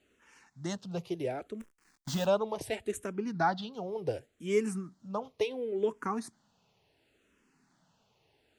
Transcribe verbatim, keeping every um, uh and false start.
dentro daquele átomo, gerando uma certa estabilidade em onda. E eles não têm um local